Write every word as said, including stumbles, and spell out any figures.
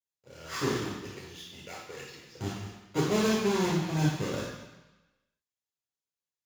uh, it can just evaporate. But what if we inhabit